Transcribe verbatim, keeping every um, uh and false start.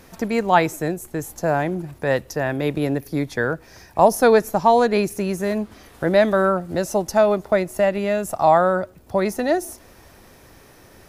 To be licensed this time, but uh, maybe in the future. Also, it's the holiday season. Remember, mistletoe and poinsettias are poisonous.